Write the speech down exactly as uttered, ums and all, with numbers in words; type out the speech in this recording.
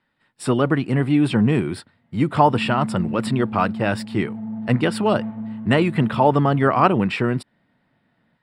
Celebrity interviews or news, you call the shots on what's in your podcast queue. And guess what? Now you can call them on your auto insurance